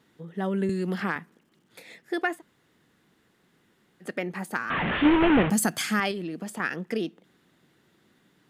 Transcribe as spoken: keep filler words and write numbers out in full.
เราลืมค่ะคือภาษาจะเป็นภาษาที่ไม่เหมือนภาษาไทยหรือภาษาอังกฤษ